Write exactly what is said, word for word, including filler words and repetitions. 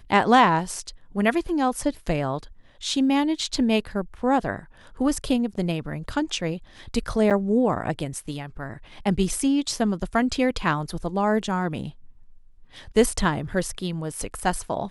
At last, when everything else had failed, she managed to make her brother, who was king of the neighboring country, declare war against the emperor and besiege some of the frontier towns with a large army. This time her scheme was successful.